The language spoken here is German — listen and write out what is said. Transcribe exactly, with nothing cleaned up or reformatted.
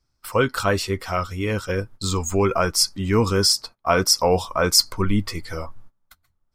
erfolgreiche Karriere sowohl als Jurist als auch als Politiker.